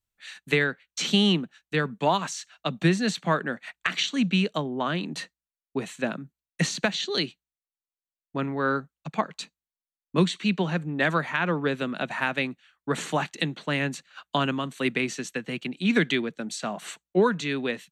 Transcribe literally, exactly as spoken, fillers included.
their team, their boss, a business partner actually be aligned with them, especially when we're apart. Most people have never had a rhythm of having reflect and plans on a monthly basis that they can either do with themselves or do with